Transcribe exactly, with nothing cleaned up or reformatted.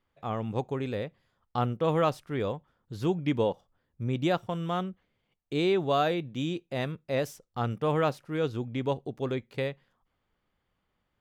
আৰম্ভ কৰিলে আন্তঃৰাষ্ট্ৰীয় যোগ দিৱস মিডিয়া সন্মান A Y D M S আন্তঃৰাষ্ট্ৰীয় যোগ দিৱস উপলক্ষে